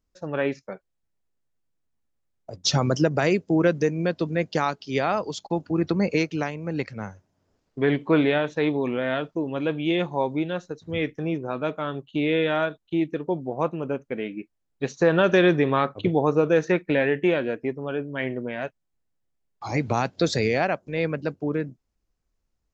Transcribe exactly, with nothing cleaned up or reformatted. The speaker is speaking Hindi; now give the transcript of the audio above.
समराइज कर। अच्छा, मतलब भाई पूरे दिन में तुमने क्या किया उसको पूरी तुम्हें एक लाइन में लिखना है। बिल्कुल यार, सही बोल रहा है यार तू। मतलब ये हॉबी ना सच में इतनी ज्यादा काम की है यार कि तेरे को बहुत मदद करेगी। जिससे ना तेरे दिमाग की अब बहुत ज्यादा ऐसे क्लैरिटी आ जाती है तुम्हारे माइंड में यार। भाई बात तो सही है यार, अपने मतलब पूरे